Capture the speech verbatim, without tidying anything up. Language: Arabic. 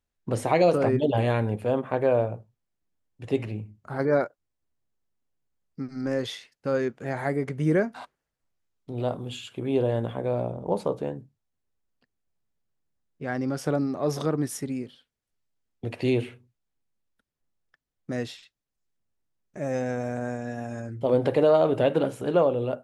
بس حاجة طيب، بستعملها يعني، فاهم؟ حاجة بتجري. حاجة. ماشي، طيب هي حاجة كبيرة؟ لا مش كبيرة، يعني حاجة وسط يعني. يعني مثلا أصغر من السرير؟ بكتير. ماشي. آه... طب انت كده بقى بتعد الأسئلة ولا لا؟